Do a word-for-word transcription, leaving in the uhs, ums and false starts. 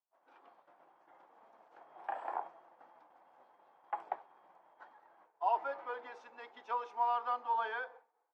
Afet bölgesindeki çalışmalardan dolayı